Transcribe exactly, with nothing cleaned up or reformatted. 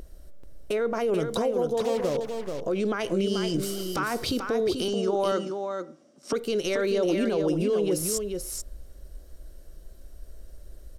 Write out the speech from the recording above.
Everybody on a go, go, go, go, go, go. Or you might need five people in your freaking area where, you know, when you and your